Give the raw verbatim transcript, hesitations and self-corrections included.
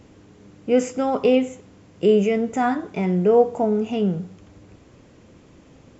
Yusnor Ef Adrian Tan and Loh Kok Heng